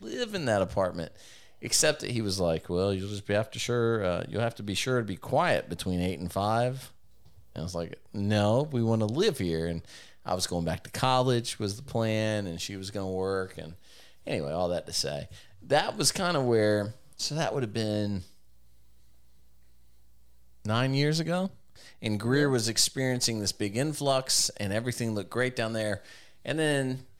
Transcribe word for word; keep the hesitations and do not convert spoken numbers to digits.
live in that apartment. Except that he was like, well, you'll just be have to sure uh, you'll have to be sure to be quiet between eight and five. And I was like, no, we want to live here. And I was going back to college was the plan, and she was going to work. And anyway, all that to say, that was kind of where. So that would have been nine years ago. And Greer was experiencing this big influx, and everything looked great down there. And then